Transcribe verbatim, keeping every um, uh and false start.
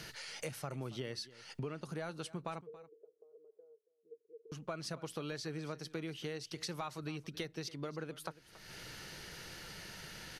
εφαρμογές. Μπορεί να το χρειάζονται, ας πούμε, πάρα που πάνε σε αποστολές σε δύσβατες περιοχές και ξεβάφονται οι ετικέτες και μπορεί να μπερδέψουν τα.